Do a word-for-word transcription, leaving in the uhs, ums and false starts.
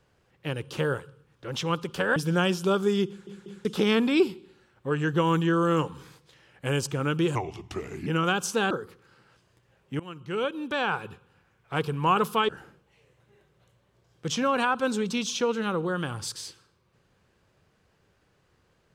and a carrot. Don't you want the carrot? It's the nice, lovely candy, or you're going to your room, and it's going to be hell to pay. You know, that's that work. You want good and bad. I can modify. But you know what happens? We teach children how to wear masks.